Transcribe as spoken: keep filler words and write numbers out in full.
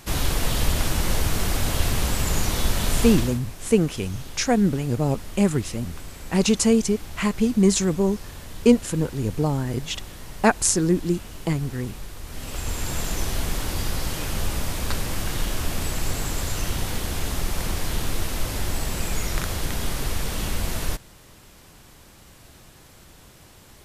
Feeling, thinking, trembling about everything. Agitated, happy, miserable, infinitely obliged, absolutely angry.